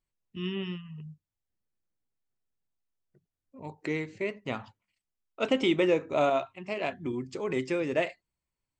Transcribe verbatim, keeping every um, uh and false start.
Ừm, ok phết nhở. Ơ thế thì bây giờ ờ, em thấy là đủ chỗ để chơi rồi đấy.